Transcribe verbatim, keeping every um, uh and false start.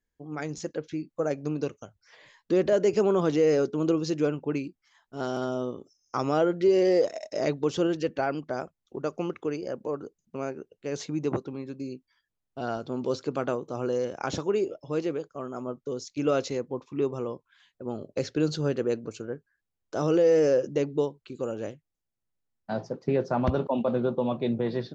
মাইন্ডসেটটা free করা একদমই দরকার। তো এটা দেখে মনে হয় যে তোমাদের অফিসে জয়েন করি। আহ আমার যে এক বছরের যে টার্মটা ওটা কমপ্লিট করি, এরপর তোমাকে সিভি দেবো, তুমি যদি আহ তোমার বসকে পাঠাও তাহলে আশা করি হয়ে যাবে, কারণ আমার তো স্কিলও আছে, পোর্টফোলিও ভালো এবং এক্সপিরিয়েন্সও হয়ে যাবে এক বছরের। তাহলে দেখবো কি করা যায়। আচ্ছা ঠিক আছে, আমাদের কোম্পানিতে তোমাকে ইনভাইটেশন